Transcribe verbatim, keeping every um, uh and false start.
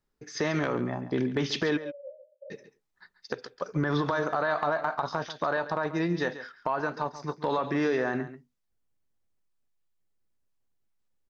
sevmiyorum yani. Belli, hiç belli işte mevzu bahis araya, araya arkadaşlıkla araya para girince bazen tatsızlık da olabiliyor yani.